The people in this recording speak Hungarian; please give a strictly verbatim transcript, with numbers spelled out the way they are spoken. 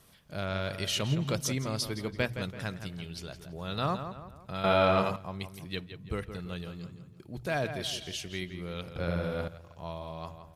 Uh, és a munka címe az pedig a Batman Continues lett volna, uh, amit ugye Burton nagyon utált, és, és végül uh, a